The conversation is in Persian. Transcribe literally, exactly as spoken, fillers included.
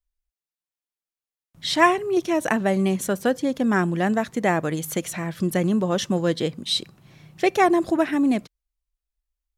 شرم یکی از اولین احساساتیه که معمولاً وقتی درباره سکس حرف میزنیم باهاش مواجه میشیم. فکر کردم خوبه همین ابتدا